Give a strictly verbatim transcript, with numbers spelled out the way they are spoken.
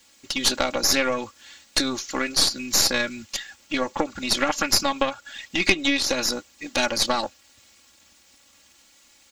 it user data zero to, for instance, um, your company's reference number. You can use that as, a, that as well.